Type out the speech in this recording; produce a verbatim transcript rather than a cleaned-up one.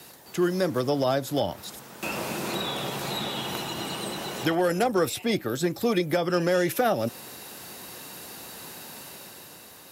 to remember the lives lost. There were a number of speakers, including Governor Mary Fallin,